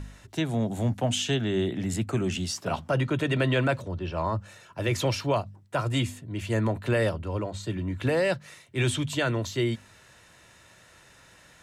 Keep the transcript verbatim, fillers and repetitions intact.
Vont, vont pencher les, les écologistes. Alors, pas du côté d'Emmanuel Macron, déjà. Hein. Avec son choix tardif, mais finalement clair, de relancer le nucléaire, et le soutien annoncé